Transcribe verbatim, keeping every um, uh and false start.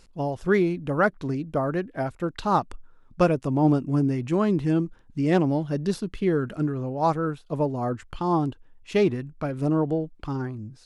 All three directly darted after Top, but at the moment when they joined him, the animal had disappeared under the waters of a large pond, shaded by venerable pines.